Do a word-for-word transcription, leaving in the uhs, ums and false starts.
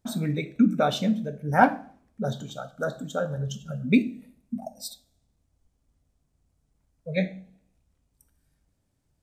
So we will take two potassium, so that will have plus two charge. Plus two charge minus two charge will be balanced. Okay.